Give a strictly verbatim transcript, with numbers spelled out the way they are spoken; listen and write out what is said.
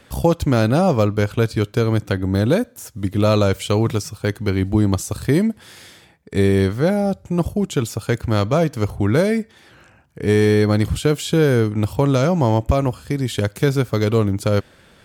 פחות מענה, אבל בהחלט יותר מתגמלת, בגלל האפשרות לשחק בריבוי מסכים, והנוחות של לשחק מהבית וכולי. אני חושב שנכון להיום, המפה הנוכחית היא שהכסף הגדול נמצא